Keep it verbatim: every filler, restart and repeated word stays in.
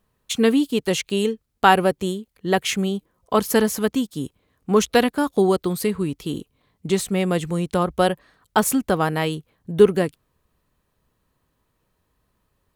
ویشنوی کی تشکیل پاروتی، لکشمی اور سرسوتی کی مشترکہ قوتوں سے ہوئی تھی جس میں مجموعی طور پر اصل توانائی دُرگا